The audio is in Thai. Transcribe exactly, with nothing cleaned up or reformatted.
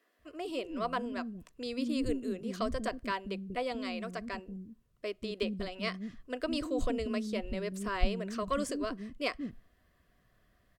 ไม่เห็นว่ามันแบบมีวิธีอื่นๆที่เขาจะจัดการเด็กได้ยังไงนอกจากการไปตีเด็กอะไรเงี้ยมันก็มีครูคนนึงมาเขียนในเว็บไซต์เหมือนเขาก็รู้สึกว่าเนี่ย